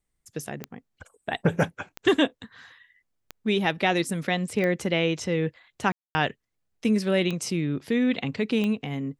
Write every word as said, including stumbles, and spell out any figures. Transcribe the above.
it's beside the point. But we have gathered some friends here today to talk about things relating to food and cooking and